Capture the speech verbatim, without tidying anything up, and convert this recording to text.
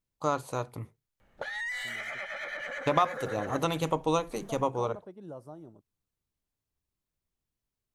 Bu kadar sertim. Tamamdır. Kebaptır yani. Adana kebap olarak değil, kebap olarak. Peki lazanya mı?